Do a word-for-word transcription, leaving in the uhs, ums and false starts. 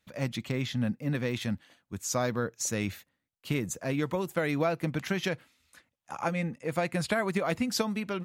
education and innovation with Cyber Safe Kids. Uh, you're both very welcome. Patricia, I mean, if I can start with you, I think some people